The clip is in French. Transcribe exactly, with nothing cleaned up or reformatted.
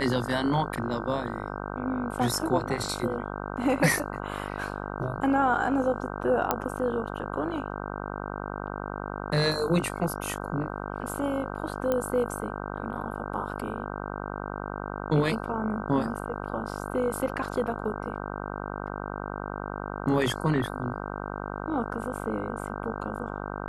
Et j'avais un oncle là-bas إمم، et je squattais صحيح chez lui. Ouais. أنا أنا j'habite à Bosséjour, tu connais? Euh, oui, je pense que je connais. C'est proche de C F C, non, enfin parc et et Oui, compagnie. ouais, Ouais, c'est proche. C'est c'est le quartier d'à côté. ouais, je connais, je connais. Ah, Casa, c'est c'est beau, Casa.